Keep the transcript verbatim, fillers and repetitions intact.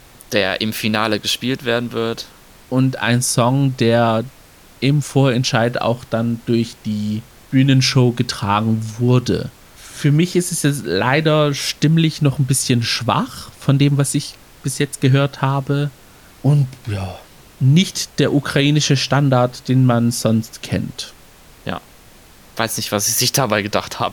der im Finale gespielt werden wird. Und ein Song, der im Vorentscheid auch dann durch die Bühnenshow getragen wurde. Für mich ist es jetzt leider stimmlich noch ein bisschen schwach von dem, was ich bis jetzt gehört habe. Und ja, nicht der ukrainische Standard, den man sonst kennt. Ja, weiß nicht, was sie sich dabei gedacht haben.